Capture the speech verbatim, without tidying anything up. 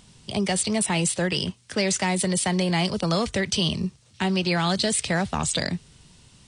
and gusting as high as thirty. Clear skies into Sunday night with a low of thirteen. I'm meteorologist Kara Foster.